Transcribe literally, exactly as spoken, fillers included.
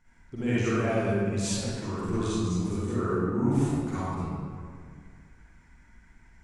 The Major added a spectre of persons with a very rueful countenance.